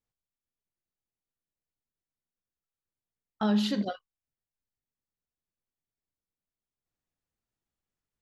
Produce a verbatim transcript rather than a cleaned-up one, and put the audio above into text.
呃，是的。